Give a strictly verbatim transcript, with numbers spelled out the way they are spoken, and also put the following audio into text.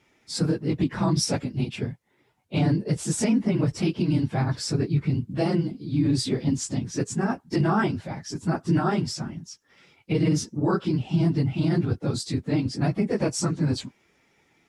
so that it becomes second nature. And it's the same thing with taking in facts so that you can then use your instincts. It's not denying facts. It's not denying science. It is working hand in hand with those two things. And I think that that's something that's